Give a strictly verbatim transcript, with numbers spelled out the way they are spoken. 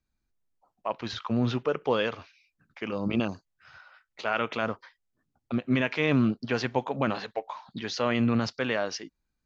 Ah, pues es como un superpoder que lo domina. Claro, claro. Mi- Mira que mm, yo hace poco, bueno, hace poco, yo estaba viendo unas peleas